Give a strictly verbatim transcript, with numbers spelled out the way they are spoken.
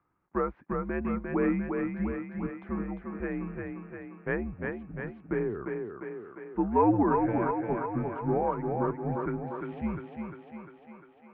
in many ways, eternal pain, anguish, despair. The lower half of the drawing represents sheep.